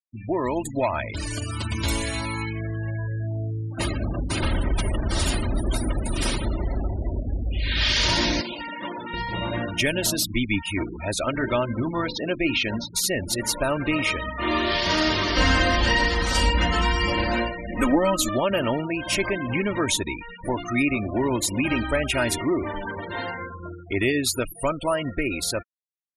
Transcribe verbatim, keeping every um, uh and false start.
Worldwide. Genesis B B Q has undergone numerous innovations since its foundation. The world's one and only chicken university for creating world's leading franchise group. It is the frontline base of